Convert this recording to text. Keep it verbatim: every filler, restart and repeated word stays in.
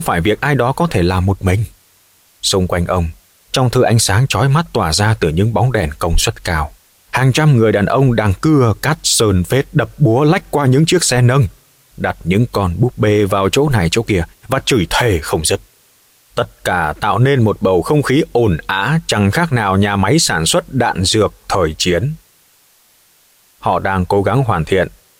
phải việc ai đó có thể làm một mình. Xung quanh ông, trong thứ ánh sáng chói mắt tỏa ra từ những bóng đèn công suất cao, hàng trăm người đàn ông đang cưa, cắt, sơn phết, đập búa lách qua những chiếc xe nâng, đặt những con búp bê vào chỗ này chỗ kia và chửi thề không dứt. Tất cả tạo nên một bầu không khí ồn ào chẳng khác nào nhà máy sản xuất đạn dược thời chiến. Họ đang cố gắng hoàn thiện